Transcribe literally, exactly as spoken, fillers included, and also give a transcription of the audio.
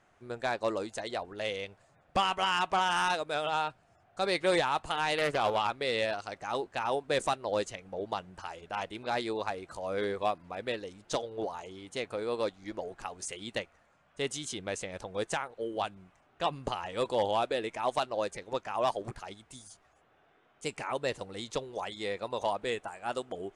咁樣梗係個女仔又靚，巴啦巴啦咁樣啦。咁亦都有一派咧就話咩係搞搞咩婚外情冇問題，但係點解要係佢？佢話唔係咩李宗偉，即係佢嗰個羽毛球死敵，即係之前咪成日同佢爭奧運金牌嗰個話咩？你搞婚外情咁啊搞得好睇啲，即係搞咩同李宗偉嘅咁啊？佢話咩？大家都冇